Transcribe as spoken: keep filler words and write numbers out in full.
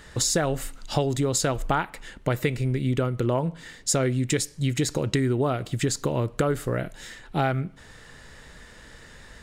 yourself hold yourself back by thinking that you don't belong. So you just you've just got to do the work. You've just got to go for it. Um,